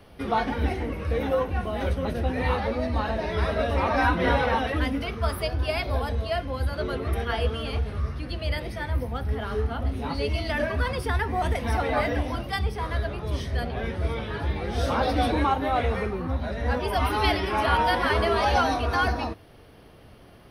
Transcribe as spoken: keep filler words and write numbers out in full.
Hundred percent किया है, बहुत किया और बहुत ज्यादा बलून खाए भी हैं, क्योंकि मेरा निशाना बहुत खराब था, लेकिन लड़कों का निशाना बहुत अच्छा होता है, तो उनका निशाना कभी छूटता नहीं। मारने वाले हो बलून? अभी सबसे पहले जाकर मारने वाली अंकिता और